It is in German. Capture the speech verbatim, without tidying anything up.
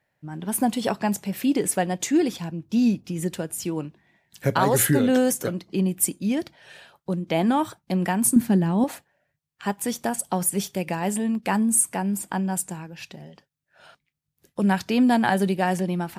Was natürlich auch ganz perfide ist, weil natürlich haben die die Situation ausgelöst ja. und initiiert. Und dennoch im ganzen Verlauf hat sich das aus Sicht der Geiseln ganz, ganz anders dargestellt. Und nachdem dann also die Geiselnehmer